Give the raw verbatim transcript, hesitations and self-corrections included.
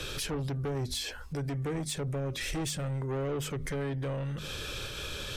Debates. The debates about Hsing were also carried on.